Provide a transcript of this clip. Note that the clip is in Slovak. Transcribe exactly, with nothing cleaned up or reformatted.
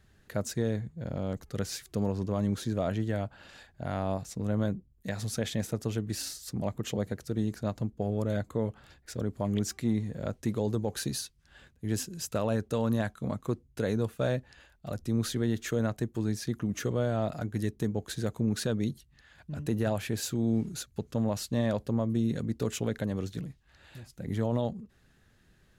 ktoré si v tom rozhodovaní musí zvážiť a, a samozrejme ja som sa ešte nestretol, že by som mal ako človeka, ktorý na tom pohovore ako, jak sa hovorí po anglicky, tick all the boxes. Takže stále je to o nejakom ako trade-offe, ale ty musíš vedieť, čo je na tej pozícii kľúčové a, a kde tie boxy ako musia byť. A tie ďalšie sú, sú potom vlastne o tom, aby, aby toho človeka nebrzdili. Yes. Takže ono